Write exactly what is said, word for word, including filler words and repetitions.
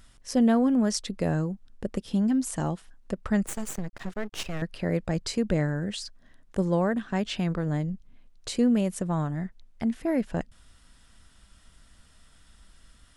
So no one was to go but the king himself, the princess in a covered chair carried by two bearers, the Lord High Chamberlain, two maids of honor, and Fairyfoot.